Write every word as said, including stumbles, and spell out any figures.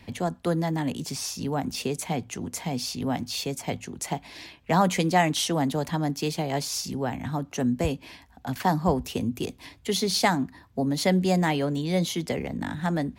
就要蹲在那里一直洗碗切菜煮菜洗碗切菜煮菜，然后全家人吃完之后他们接下来要洗碗，然后准备呃饭后甜点。就是像我们身边啊有你认识的人啊，他们